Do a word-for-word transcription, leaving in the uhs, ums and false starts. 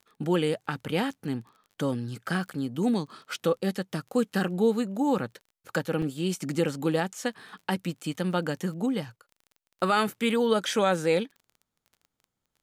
более опрятным, то он никак не думал, что это такой торговый город, в котором есть где разгуляться аппетитом богатых гуляк. «Вам в переулок Шуазель?»